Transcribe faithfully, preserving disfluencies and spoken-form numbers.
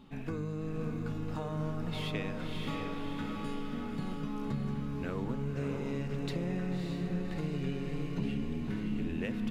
Book upon a shelf, no one there to turn the page. You left